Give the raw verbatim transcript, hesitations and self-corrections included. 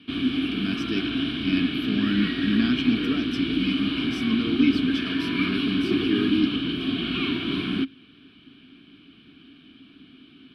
domestic and foreign international threats, even making peace in the Middle East, which helps American security